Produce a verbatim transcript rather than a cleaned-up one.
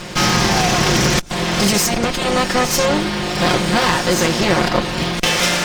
Did you see Mickey in that cartoon? Well, that is a hero.